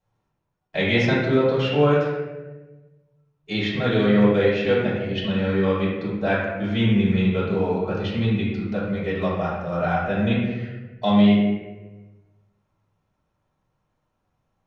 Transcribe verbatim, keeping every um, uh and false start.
Egészen tudatos volt és nagyon jól be is jött nekik is nagyon jól vitt tudták vinni még a dolgokat, és mindig tudtak még egy lapáttal rátenni, ami